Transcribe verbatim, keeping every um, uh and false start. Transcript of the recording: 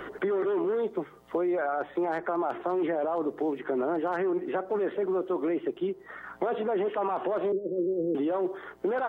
piorou muito, foi assim a reclamação em geral do povo de Canaã. Já, reuni, já conversei com o doutor Gleice aqui, antes da gente tomar posse, a gente vai fazer uma reunião. Primeira